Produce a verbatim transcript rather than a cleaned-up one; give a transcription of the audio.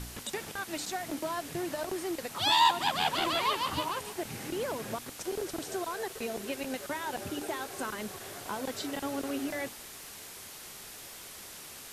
stripped off his shirt and glove, threw those into the crowd, and ran across the field while the teams were still on the field, giving the crowd a peace out sign. I'll let you know when we hear it.